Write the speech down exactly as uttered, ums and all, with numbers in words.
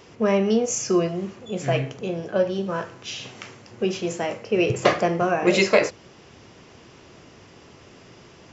when I mean soon is like in early march which is like okay wait september right which is quite